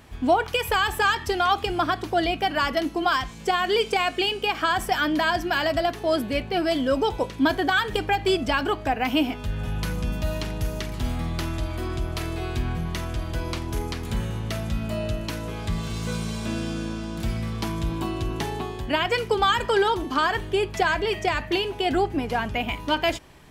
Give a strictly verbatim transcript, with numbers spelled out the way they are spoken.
Vote के साथ साथ चुनाव के महत्व को लेकर राजन कुमार चार्ली चैपलिन के हास्य अंदाज में अलग अलग पोस्ट देते हुए लोगों को मतदान के प्रति जागरूक कर रहे हैं। राजन कुमार को लोग भारत की चार्ली चैपलिन के रूप में जानते हैं। वह